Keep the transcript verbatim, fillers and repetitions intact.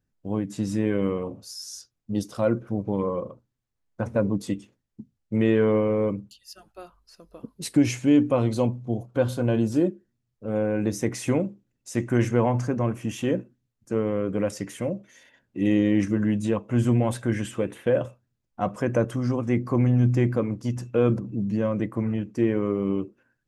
On va utiliser euh, s- Mistral pour euh, faire ta boutique. Mais euh, Ok, sympa, sympa. ce que je fais, par exemple, pour personnaliser euh, les sections, c'est que je vais rentrer dans le fichier de, de la section et je vais lui dire plus ou moins ce que je souhaite faire. Après, tu as toujours des communautés comme GitHub ou bien des communautés euh,